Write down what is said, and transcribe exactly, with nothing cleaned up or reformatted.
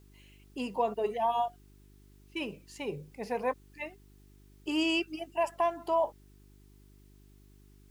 Y cuando ya sí, sí, que se remoje. Y mientras tanto